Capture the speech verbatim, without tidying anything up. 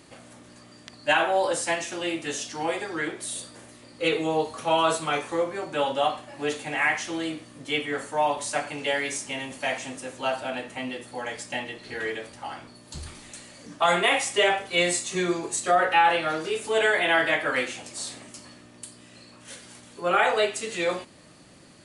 That will essentially destroy the roots. It will cause microbial buildup, which can actually give your frog secondary skin infections if left unattended for an extended period of time. Our next step is to start adding our leaf litter and our decorations. What I like to do